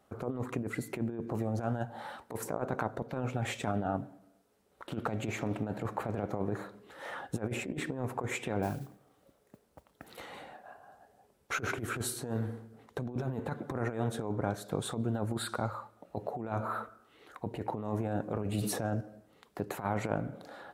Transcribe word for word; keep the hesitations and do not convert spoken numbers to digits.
betonów, kiedy wszystkie były powiązane, powstała taka potężna ściana, kilkadziesiąt metrów kwadratowych. Zawiesiliśmy ją w kościele. Przyszli wszyscy. To był dla mnie tak porażający obraz. Te osoby na wózkach, o kulach, opiekunowie, rodzice, te twarze.